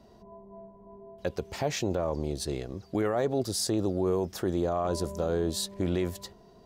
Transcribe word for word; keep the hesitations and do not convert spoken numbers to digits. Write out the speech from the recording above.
At the Passchendaele Museum, we are able to see the world through the eyes of those who lived